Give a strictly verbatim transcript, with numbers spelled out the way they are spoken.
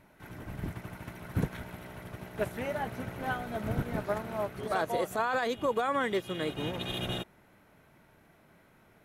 तस्वीरां छिपिया उन मूवियां बणो बस सारा हिको गावण ॾिसो न हिको